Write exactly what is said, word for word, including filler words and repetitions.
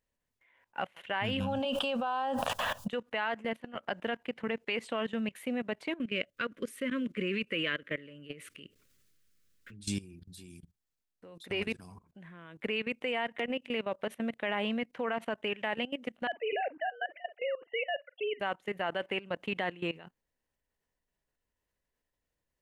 अब फ्राई हम्म। होने के बाद जो प्याज लहसुन और अदरक के थोड़े पेस्ट और जो मिक्सी में बचे होंगे, अब उससे हम ग्रेवी तैयार कर लेंगे इसकी। जी जी। तो ग्रेवी, समझ रहा हूँ। हाँ, ग्रेवी तैयार करने के लिए वापस हमें कढ़ाई में थोड़ा सा तेल डालेंगे। जितना तेल आप डालना चाहते हो उसी हिसाब से, ज्यादा तेल मत ही डालिएगा।